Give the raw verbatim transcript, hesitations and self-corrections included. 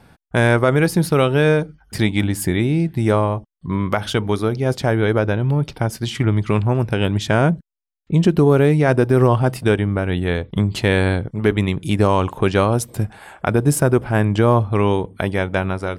و میرسیم سراغ تریگلیسیرید یا بخش بزرگی از چربی‌های بدن ما که توسط شیلومیکرون ها منتقل میشن. اینجا دوباره یه عدد راحتی داریم برای اینکه ببینیم ایدئال کجاست. عدد صد و پنجاه رو اگر در نظر